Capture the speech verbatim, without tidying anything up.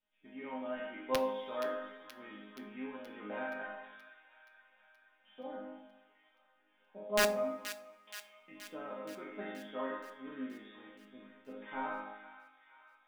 If you don't mind, we both start with, with you and your background. Start. Well, it's uh, a good place to start really is the path